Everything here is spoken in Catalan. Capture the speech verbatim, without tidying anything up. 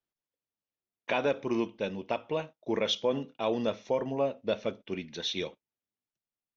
Cada producte notable correspon a una fórmula de factorització.